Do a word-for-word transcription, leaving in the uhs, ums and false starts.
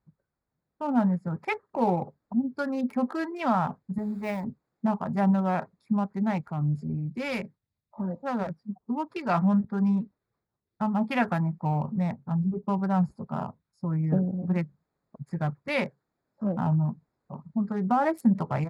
そうなんですよ。結構ほんとに曲には全然なんかジャンルが決まってない感じで、はい。ただ、その動きがほんとに、あの、明らかにこうね、あの、ヒップホップダンスとか、そういうブレ違って、はい。あの、ほんとにバーレッスンとかや